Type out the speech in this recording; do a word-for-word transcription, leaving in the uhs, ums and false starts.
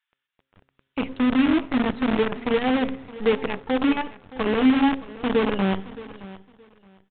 Estudió en las universidades de Cracovia, Colonia y Bolonia.